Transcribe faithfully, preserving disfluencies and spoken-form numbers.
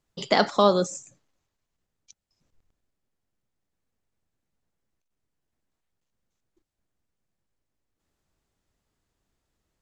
اكتئاب خالص.